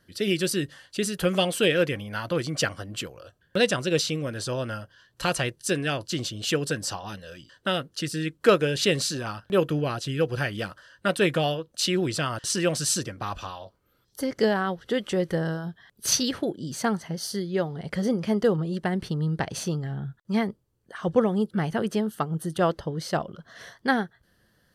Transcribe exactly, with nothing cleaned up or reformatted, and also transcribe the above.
这题就是其实囤房税 二点零 啊都已经讲很久了，我在讲这个新闻的时候呢，它才正要进行修正草案而已。那其实各个县市啊六都啊其实都不太一样，那最高七户以上啊适用是 四点八趴 哦。这个啊我就觉得七户以上才适用诶，可是你看对我们一般平民百姓啊，你看好不容易买到一间房子就要偷笑了，那